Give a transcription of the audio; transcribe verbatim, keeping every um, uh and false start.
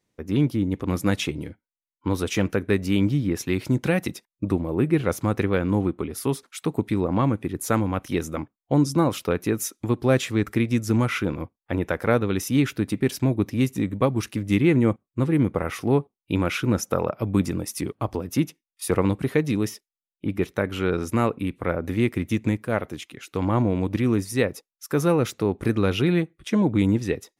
Деньги не по назначению. Но зачем тогда деньги, если их не тратить? Думал Игорь, рассматривая новый пылесос, что купила мама перед самым отъездом. Он знал, что отец выплачивает кредит за машину. Они так радовались ей, что теперь смогут ездить к бабушке в деревню, но время прошло, и машина стала обыденностью, а платить все равно приходилось. Игорь также знал и про две кредитные карточки, что мама умудрилась взять. Сказала, что предложили, почему бы и не взять.